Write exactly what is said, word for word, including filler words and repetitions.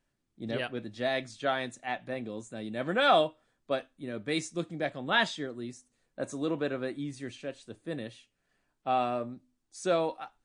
you know, yep. with the Jags, Giants, at Bengals. Now, you never know, but, you know, based looking back on last year at least, that's a little bit of an easier stretch to finish. Um, so